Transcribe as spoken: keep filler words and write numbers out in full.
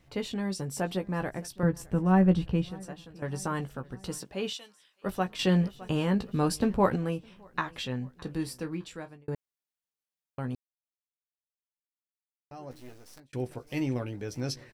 practitioners and subject matter experts, the live education sessions are designed for participation, reflection, and, most importantly, action to boost the reach revenue and learning. Technology is essential for any learning business.